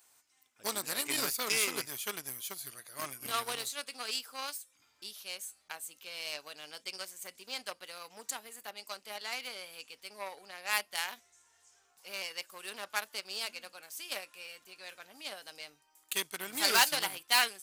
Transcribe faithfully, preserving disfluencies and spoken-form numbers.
Vos no tenés miedo, ¿sabes? Yo le tengo, yo le tengo, yo soy recagón. No, bueno, yo no tengo hijos, hijes, así que, bueno, no tengo ese sentimiento, pero muchas veces también conté al aire desde que tengo una gata, eh, descubrí una parte mía que no conocía, que tiene que ver con el miedo también. ¿Qué? Pero el miedo salvando las distancias,